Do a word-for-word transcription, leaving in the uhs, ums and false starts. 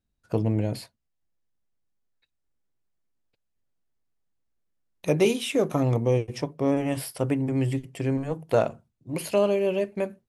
Sıkıldım biraz. Ya değişiyor kanka, böyle çok böyle stabil bir müzik türüm yok da bu sıralar öyle rap map